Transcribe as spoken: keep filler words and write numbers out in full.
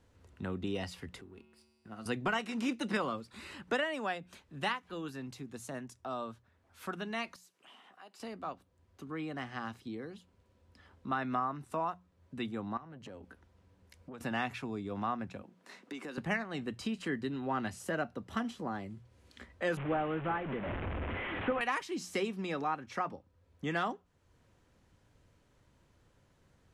No D S for two weeks. And I was like, but I can keep the pillows. But anyway, that goes into the sense of, for the next, I'd say about three and a half years, my mom thought the Yo Mama joke was an actual Yo Mama joke. Because apparently the teacher didn't want to set up the punchline as well as I did it. So it actually saved me a lot of trouble, you know?